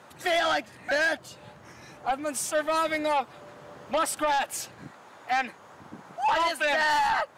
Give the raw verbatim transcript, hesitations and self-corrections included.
Felix, bitch! I've been surviving uh, muskrats and what is that?